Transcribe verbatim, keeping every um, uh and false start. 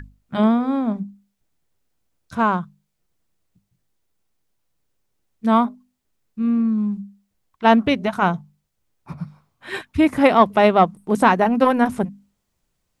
อ๋อค่ะเนาะอืมร้านปิดเนี่ยค่ะพี่เคยออกไปแบบอุตส่าห์ดั้งด้นนะฝน